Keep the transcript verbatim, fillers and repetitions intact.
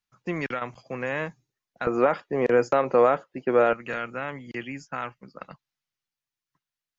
وقتی میرم خونه، از وقتی میرسم تا وقتی که برگردم یه ریز حرف میزنم.